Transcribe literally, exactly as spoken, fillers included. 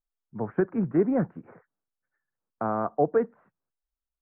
vo všetkých deviatich. A opäť